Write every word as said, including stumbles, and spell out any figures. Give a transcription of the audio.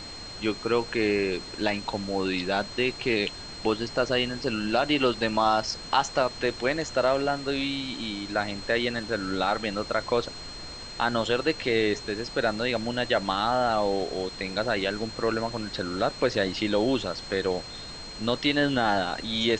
Yo creo que la incomodidad de que vos estás ahí en el celular y los demás hasta te pueden estar hablando y, y la gente ahí en el celular viendo otra cosa. A no ser de que estés esperando, digamos, una llamada o, o tengas ahí algún problema con el celular, pues ahí sí lo usas, pero no tienes nada y